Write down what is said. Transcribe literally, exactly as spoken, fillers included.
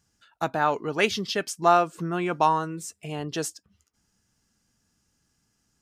about relationships, love, familial bonds, and just